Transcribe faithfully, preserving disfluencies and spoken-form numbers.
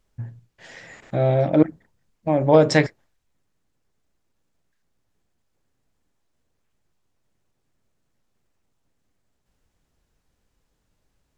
अ, अलग। और बहुत अच्छा।